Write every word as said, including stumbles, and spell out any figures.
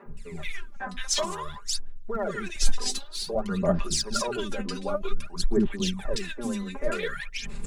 As for Franz, where are these pistols? One remark is an only deadly weapon with which you intend killing the carrier.